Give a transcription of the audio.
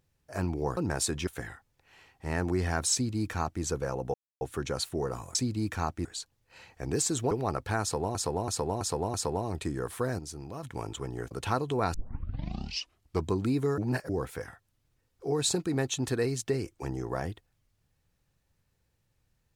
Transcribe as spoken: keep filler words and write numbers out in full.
and War Message Affair. And we have C D copies available for just four dollars. C D copies. And this is what you want to pass along, along, along, along, along to your friends and loved ones when you're the title to ask The Believer Warfare. Or simply mention today's date when you write